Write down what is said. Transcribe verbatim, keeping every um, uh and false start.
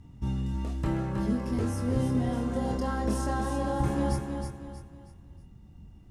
You can swim in the dark side of your